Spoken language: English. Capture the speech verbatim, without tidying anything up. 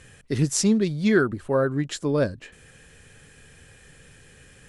It had seemed a year before I'd reached the ledge.